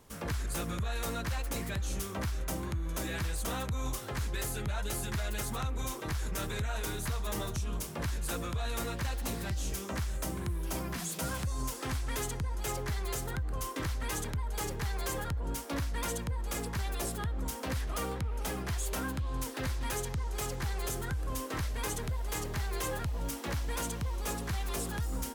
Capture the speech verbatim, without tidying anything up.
Забываю, но так не хочу. Я не смогу, без тебя, без тебя не смогу. Набираю и снова молчу. Забываю, но так не хочу. Я не смогу, без тебя, без тебя не смогу. Без тебя, без тебя не смогу. Без тебя, без тебя не смогу. Я не смогу, без тебя, без тебя не смогу. Без тебя, без тебя не смогу. Без тебя, без тебя не смогу.